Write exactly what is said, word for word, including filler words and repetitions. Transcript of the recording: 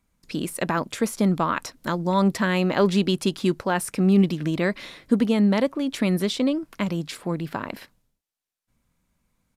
piece about Tristan Bott, a longtime L G B T Q plus community leader who began medically transitioning at age forty-five.